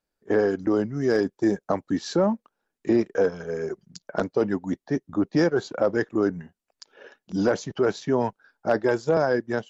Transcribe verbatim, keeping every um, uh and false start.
euh, l'ONU a été impuissant et euh, Antonio Gutiérrez avec l'ONU. La situation à Gaza est bien